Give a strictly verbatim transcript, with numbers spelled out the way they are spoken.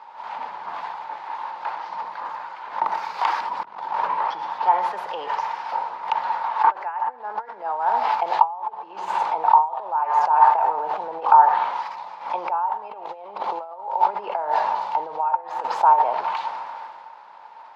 Genesis eight. But God remembered Noah and all the beasts and all the livestock that were with him in the ark. And God made a wind blow over the earth, and the waters subsided.